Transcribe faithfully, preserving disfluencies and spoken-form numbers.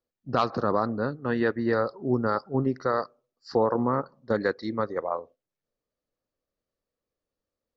D'altra banda, no hi havia una única forma de llatí medieval.